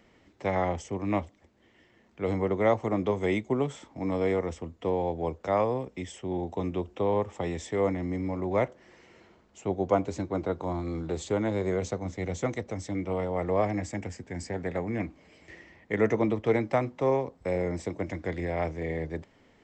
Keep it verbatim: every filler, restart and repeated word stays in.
está sur-norte. Los involucrados fueron dos vehículos, uno de ellos resultó volcado y su conductor falleció en el mismo lugar. Su ocupante se encuentra con lesiones de diversa consideración que están siendo evaluadas en el Centro Asistencial de la Unión. El otro conductor, en tanto, eh, se encuentra en calidad de... de